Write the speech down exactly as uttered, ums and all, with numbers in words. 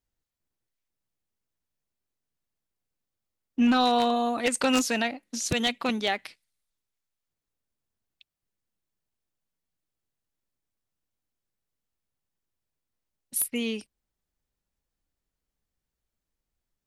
No, es cuando suena, sueña con Jack. Sí,